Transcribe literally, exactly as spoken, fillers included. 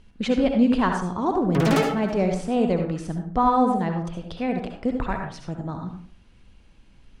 We shall be at Newcastle all the winter, and I dare say there will be some balls, and I will take care to get good partners for them all.